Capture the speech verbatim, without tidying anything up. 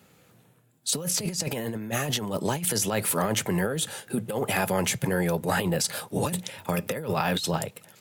So let's take a second and imagine what life is like for entrepreneurs who don't have entrepreneurial blindness. What are their lives like?